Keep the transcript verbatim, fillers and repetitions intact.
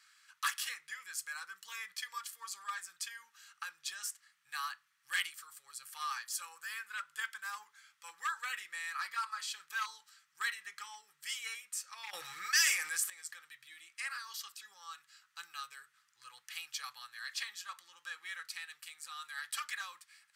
I can't do this, man. I've been playing too much Forza Horizon two. I'm just not ready for Forza five. So they ended up dipping out, but we're ready, man. I got my Chevelle ready to go, V eight. Oh, man, this thing is going to be beauty. And I also threw on another little paint job on there. I changed it up a little bit. We had our Tandem Kings on there. I took it out,